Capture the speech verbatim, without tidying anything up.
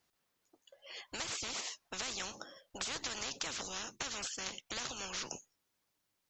Massif, vaillant, Dieudonné Cavrois avançait, l'arme en joue.